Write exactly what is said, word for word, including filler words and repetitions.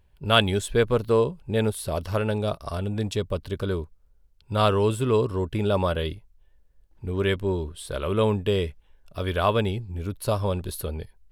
నా న్యూస్ పేపర్తో నేను సాధారణంగా ఆనందించే పత్రికలు నా రోజులో రొటీన్లా మారాయి. నువ్వు రేపు సెలవులో ఉంటే అవి రావని నిరుత్సాహం అనిపిస్తోంది.